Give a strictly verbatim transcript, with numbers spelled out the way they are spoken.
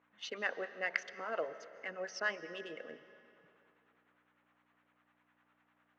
She met with Next Models and was signed immediately.